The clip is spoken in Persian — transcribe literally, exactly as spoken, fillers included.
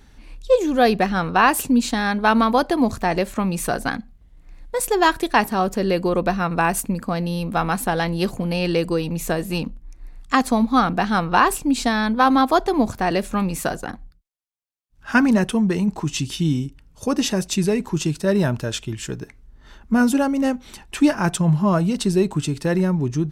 یه جورایی به هم وصل میشن و مواد مختلف رو میسازن. مثل وقتی قطعات لگو رو به هم وصل میکنیم و مثلا یه خونه لگویی میسازیم. اتم ها هم به هم وصل میشن و مواد مختلف رو میسازن. همین اتم به این کوچیکی خودش از چیزای کوچکتری هم تشکیل شده. منظورم اینه توی اتم ها یه چیزای کوچکتری هم وجود